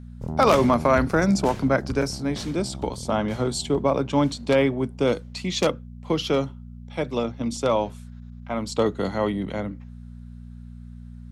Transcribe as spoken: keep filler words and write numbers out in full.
Hello, my fine friends. Welcome back to Destination Discourse. I'm your host, Stuart Butler, joined today with the t-shirt pusher peddler himself, Adam Stoker. How are you, Adam?